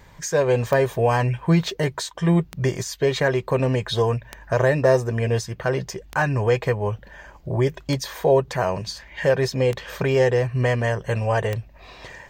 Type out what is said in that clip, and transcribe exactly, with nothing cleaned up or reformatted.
seven five one, which exclude the special economic zone, renders the municipality unworkable with its four towns, Harrismith, Vrede, Memel and Warden.